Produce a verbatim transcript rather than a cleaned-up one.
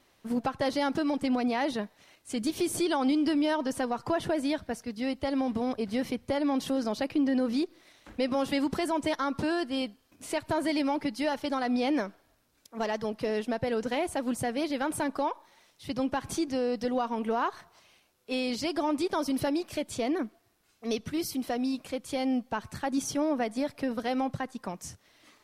vous partager un peu mon témoignage. C'est difficile en une demi-heure de savoir quoi choisir parce que Dieu est tellement bon et Dieu fait tellement de choses dans chacune de nos vies. Mais bon, je vais vous présenter un peu des, certains éléments que Dieu a fait dans la mienne. Voilà, donc euh, je m'appelle Audrey, ça vous le savez, j'ai vingt-cinq ans. Je fais donc partie de, de Loire en Gloire. Et j'ai grandi dans une famille chrétienne, mais plus une famille chrétienne par tradition, on va dire, que vraiment pratiquante.